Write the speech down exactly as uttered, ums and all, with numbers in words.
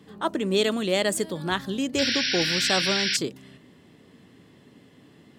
a primeira mulher a se tornar líder do povo Chavante.